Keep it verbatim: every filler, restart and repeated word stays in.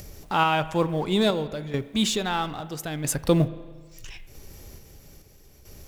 a formou e-mailov, takže píšte nám a dostaneme sa k tomu.